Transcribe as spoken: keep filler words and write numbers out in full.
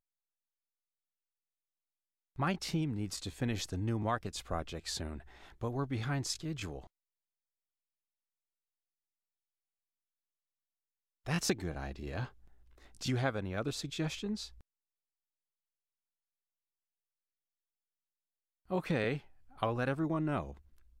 My team needs to finish the new markets project soon, but we're behind schedule. That's a good idea. Do you have any other suggestions? Okay, I'll let everyone know.